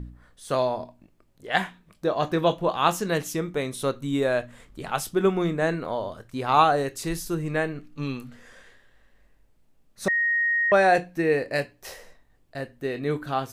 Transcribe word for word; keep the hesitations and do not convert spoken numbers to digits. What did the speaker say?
Så ja, det, og det var på Arsenals hjemmebane, så de, uh, de har spillet mod hinanden, og de har uh, testet hinanden. Mm. Så tror jeg, at, uh, at, at uh, Newcastle